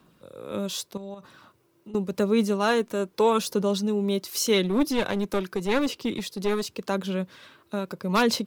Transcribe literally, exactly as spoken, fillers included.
что ну, бытовые дела — это то, что должны уметь все люди, а не только девочки, и что девочки так же, как и мальчики,